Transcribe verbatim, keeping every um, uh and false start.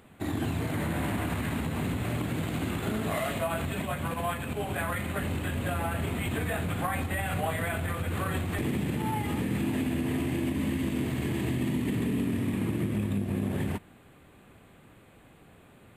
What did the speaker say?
Alright guys, just like a reminder for our interest that uh, if you do have to break down while you're out there on the cruise,